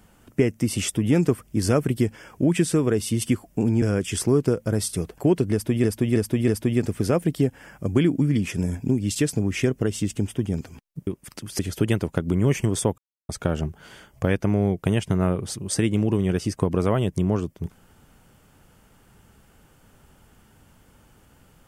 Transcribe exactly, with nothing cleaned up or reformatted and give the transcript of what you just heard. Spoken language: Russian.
пять тысяч студентов из Африки учатся в российских университетах. Число это растет. Квоты для, студент, студент, студент, студентов из Африки были увеличены, ну, естественно, в ущерб российским студентам. Этих студентов как бы не очень высок, скажем. Поэтому, конечно, на среднем уровне российского образования это не может...